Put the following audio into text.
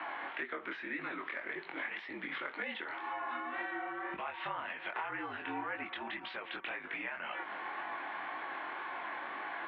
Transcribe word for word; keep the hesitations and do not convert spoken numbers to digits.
Pick up the C D and I look at it, and it's in B flat major. By five, Ariel had already taught himself to play the piano.